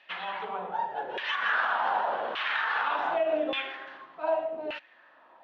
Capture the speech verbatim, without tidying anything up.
Walked away.